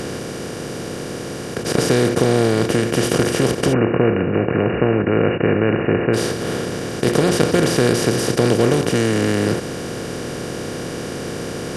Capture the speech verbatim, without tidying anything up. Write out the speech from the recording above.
Ça c'est quand tu, tu structures tout le code, donc l'ensemble de H T M L, C S S. Et comment s'appelle cet endroit-là où tu...